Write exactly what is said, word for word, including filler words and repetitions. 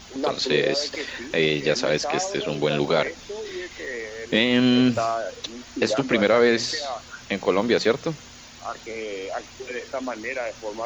Entonces, eh, ya sabes que este es un buen lugar. Eh, es tu primera vez en Colombia, ¿cierto? A que actúe de esta manera, de forma